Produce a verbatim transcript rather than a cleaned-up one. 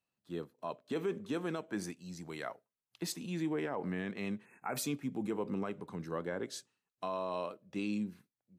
give up. Giving, giving up is the easy way out. It's the easy way out, man. And I've seen people give up in life, become drug addicts. Uh, they've